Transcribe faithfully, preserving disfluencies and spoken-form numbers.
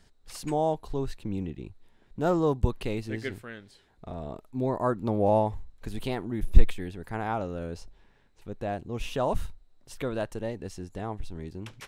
Small, close community. Another little bookcases. They're good friends. Uh, more art on the wall, because we can't read pictures. We're kind of out of those. So with that little shelf, discovered that today. This is down for some reason.